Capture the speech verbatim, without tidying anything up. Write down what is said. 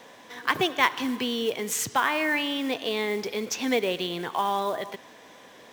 I think that can be inspiring and intimidating all at the